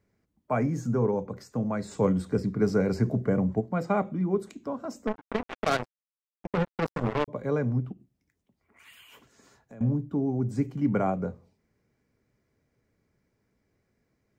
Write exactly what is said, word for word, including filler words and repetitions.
países da Europa que estão mais sólidos, que as empresas aéreas recuperam um pouco mais rápido, e outros que estão arrastando atrás. A recuperação da Europa, ela é muito, é muito desequilibrada.